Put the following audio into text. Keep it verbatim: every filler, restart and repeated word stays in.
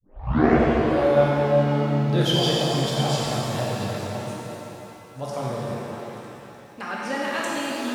Dus als ik administratie ga hebben, wat kan ik doen? Nou, er zijn een aantal dingen die